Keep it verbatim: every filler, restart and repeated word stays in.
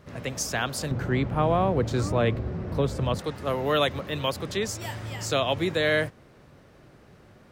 I think Samson Cree powwow, which is like close to Musco. Uh, we're like in Muscogee. Yeah, yeah. So I'll be there.